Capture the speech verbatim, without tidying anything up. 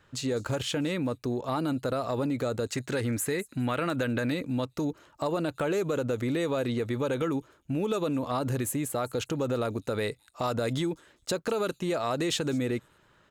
ಜಿಯ ಘರ್ಷಣೆ ಮತ್ತು ಆನಂತರ ಅವನಿಗಾದ ಚಿತ್ರಹಿಂಸೆ, ಮರಣದಂಡನೆ ಮತ್ತು ಅವನ ಕಳೇಬರದ ವಿಲೇವಾರಿಯ ವಿವರಗಳು ಮೂಲವನ್ನು ಆಧರಿಸಿ ಸಾಕಷ್ಟು ಬದಲಾಗುತ್ತವೆ, ಆದಾಗ್ಯೂ ಚಕ್ರವರ್ತಿಯ ಆದೇಶದ ಮೇರೆಗೆ